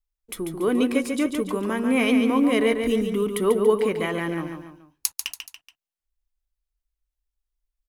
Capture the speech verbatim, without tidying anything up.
tugo nikech jotugo mang'eny mong'ere piny duto wuok e dalano.